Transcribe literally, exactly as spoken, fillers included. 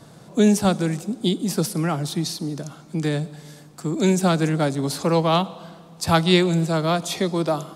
은사들이 있었음을 알 수 있습니다. 근데 그 은사들을 가지고 서로가 자기의 은사가 최고다,